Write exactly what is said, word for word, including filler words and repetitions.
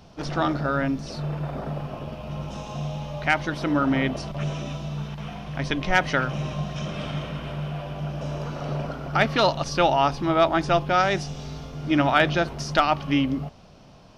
the strong currents. Capture some mermaids. I said capture. I feel so awesome about myself, guys. You know, I just stopped the